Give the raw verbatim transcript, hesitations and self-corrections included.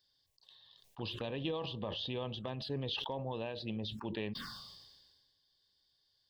Posteriors versions van ser més còmodes i més potents.